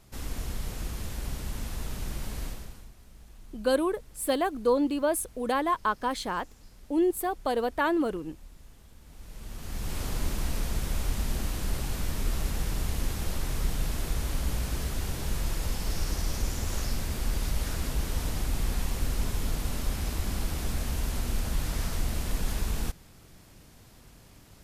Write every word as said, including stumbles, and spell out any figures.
गरुड सलग दोन दिवस उडाला आकाशात, उंच पर्वतांवरून.